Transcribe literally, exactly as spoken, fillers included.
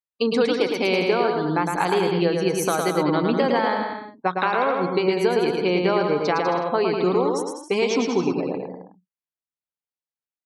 اینطوری که تعدادی مسئله ریاضی ساده به اونا میدادن و قرار بود به ازای تعداد جوابهای درست بهشون پولی بدن.